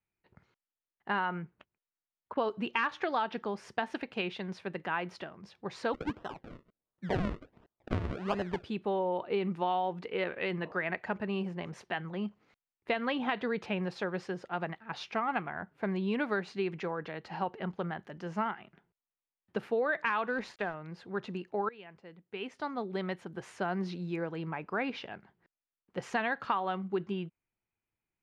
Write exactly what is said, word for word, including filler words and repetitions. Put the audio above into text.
Um, quote, the astrological specifications for the guide stones were so one of the people involved in the granite company, his name's Fenley. Fenley had to retain the services of an astronomer from the University of Georgia to help implement the design. The four outer stones were to be oriented based on the limits of the sun's yearly migration. The center column would need